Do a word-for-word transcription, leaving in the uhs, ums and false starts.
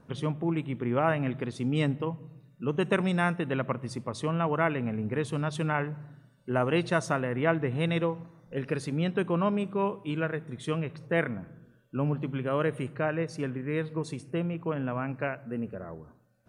inversión pública y privada en el crecimiento, los determinantes de la participación laboral en el ingreso nacional, la brecha salarial de género, el crecimiento económico y la restricción externa, los multiplicadores fiscales y el riesgo sistémico en la banca de Nicaragua.